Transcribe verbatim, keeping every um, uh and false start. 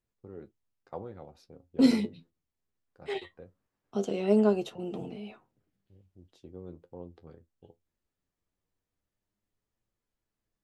그를 감옥에 가봤어요. 여행 갔을 때. 맞아, 여행 가기 좋은 동네예요. 지금은 토론토에 있고.